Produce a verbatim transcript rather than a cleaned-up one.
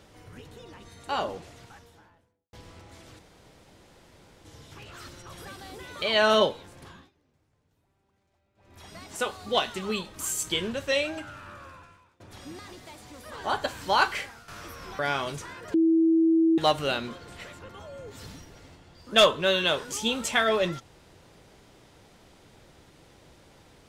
Oh. Ew. So, what? Did we skin the thing? What the fuck? Round. Love them. No, no, no, no. Team Taro and...